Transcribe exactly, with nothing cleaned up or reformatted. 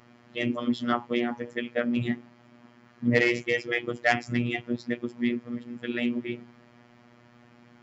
ये इन्फॉर्मेशन आपको यहाँ पे फिल करनी है। मेरे इस केस में कुछ टैक्स नहीं है तो इसलिए कुछ भी इन्फॉर्मेशन फिल नहीं होगी।